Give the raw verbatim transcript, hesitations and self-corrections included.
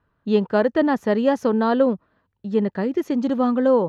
என் கருத்தை நான் சரியா சொன்னாலும் என்னை கைது செஞ்சிடுவாங்களோ